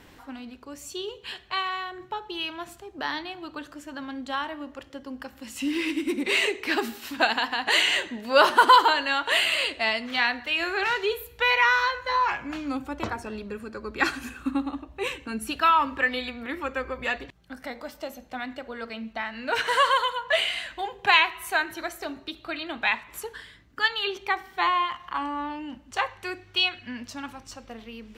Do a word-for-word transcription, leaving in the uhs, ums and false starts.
Io dico sì, eh, papi, ma stai bene? Vuoi qualcosa da mangiare? Vuoi portato un caffè? Sì, caffè, buono. Eh, niente, io sono disperata. Non fate caso al libro fotocopiato. Non si comprano i libri fotocopiati. Ok, questo è esattamente quello che intendo. Un pezzo, anzi questo è un piccolino pezzo con il caffè. Um, ciao a tutti. Mm, c'è una faccia terribile.